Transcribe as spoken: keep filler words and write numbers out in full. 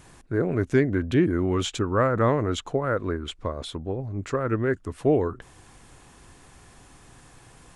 The only thing to do was to ride on as quietly as possible and try to make the ford.